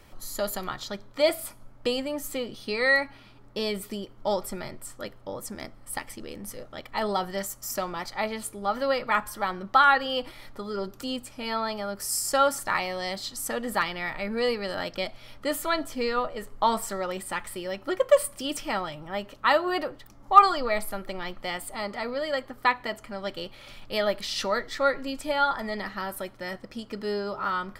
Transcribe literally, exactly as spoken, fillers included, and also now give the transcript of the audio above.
so, so much. Like this bathing suit here is the ultimate, like ultimate sexy bathing suit. Like I love this so much. I just love the way it wraps around the body, the little detailing. It looks so stylish, so designer. I really, really like it. This one too is also really sexy. Like look at this detailing. Like I would totally wear something like this, and I really like the fact that it's kind of like a, a like short, short detail, and then it has like the, the peekaboo um,